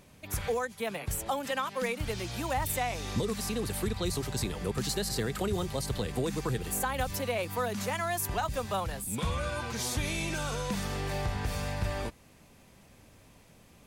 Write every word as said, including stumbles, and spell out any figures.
Or gimmicks. Owned and operated in the U S A. Moto Casino is a free-to-play social casino. No purchase necessary. twenty-one plus to play. Void where prohibited. Sign up today for a generous welcome bonus. Moto Casino.